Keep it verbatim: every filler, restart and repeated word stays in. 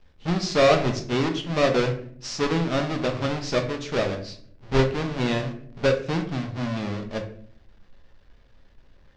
he saw his aged mother sitting under the honeysuckle trellis, book in hand, but thinking, he knew, of